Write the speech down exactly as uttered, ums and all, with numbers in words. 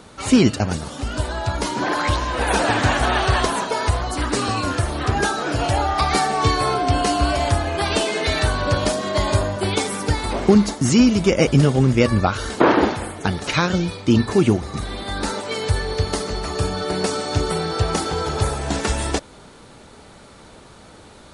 fehlt aber noch. Und selige Erinnerungen werden wach an Karl den Kojoten.